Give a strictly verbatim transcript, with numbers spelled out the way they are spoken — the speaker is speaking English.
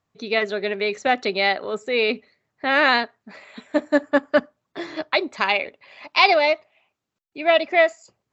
You guys are going to be expecting it. We'll see. Huh. I'm tired. Anyway, you ready, Chris?